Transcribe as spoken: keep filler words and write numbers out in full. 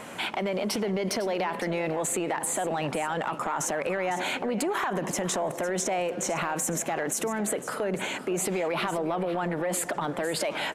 And then into the mid to late afternoon, we'll see that settling down across our area. And we do have the potential Thursday to have some scattered storms that could be severe. We have a level one risk on Thursday.